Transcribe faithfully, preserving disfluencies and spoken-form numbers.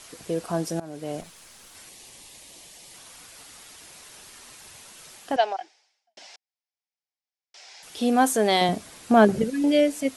っていう感じなので、ただまあ聞きますね。まあ自分で設